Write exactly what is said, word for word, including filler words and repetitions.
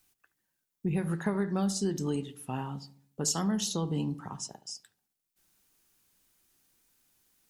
We have recovered most of the deleted files, but some are still being processed.